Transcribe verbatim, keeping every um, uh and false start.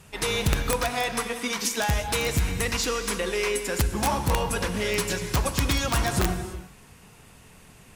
Go ahead, move your feet just like this. Then he showed me the latest. We walk over them haters. Now what you do, man, you're so